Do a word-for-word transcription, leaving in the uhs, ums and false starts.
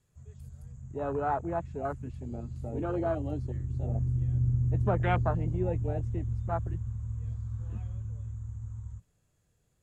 Yeah, we are, we actually are fishing though. So we know the guy who lives here, so. Yeah. It's my grandpa. He, he like landscaped this property.